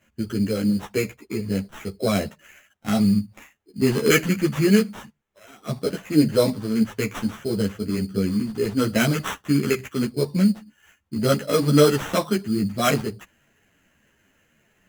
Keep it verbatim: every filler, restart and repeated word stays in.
who can go and inspect if that's required. Um, there's an earth leakage unit. I've got a few examples of inspections for that for the employees. There's no damage to electrical equipment. You don't overload a socket. We advise that